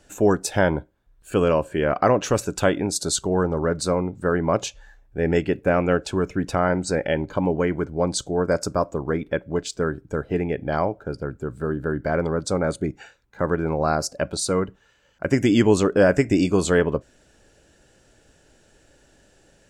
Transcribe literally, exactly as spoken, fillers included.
four ten Philadelphia. I don't trust the Titans to score in the red zone very much. They may get down there two or three times and come away with one score. That's about the rate at which they're they're hitting it now, because they're they're very, very bad in the red zone, as we covered in the last episode. I think the Eagles are I think the Eagles are able to